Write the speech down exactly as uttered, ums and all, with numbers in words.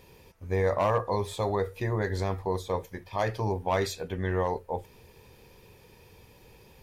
There are also a few examples of the title Vice Admiral of